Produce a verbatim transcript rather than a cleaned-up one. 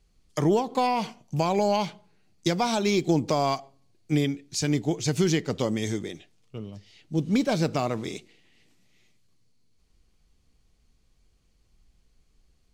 ruokaa, valoa ja vähän liikuntaa, niin se, niin kuin, se fysiikka toimii hyvin. Kyllä. Mutta mitä se tarvii?